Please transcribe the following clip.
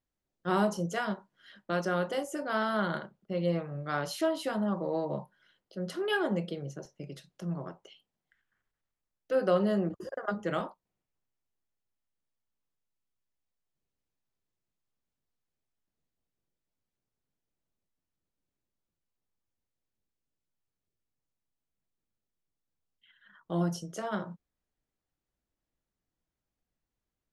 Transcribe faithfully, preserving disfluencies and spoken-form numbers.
아, 진짜? 맞아. 댄스가 되게 뭔가 시원시원하고 좀 청량한 느낌이 있어서 되게 좋던 것 같아. 또 너는 무슨 음악 들어? 어, 진짜?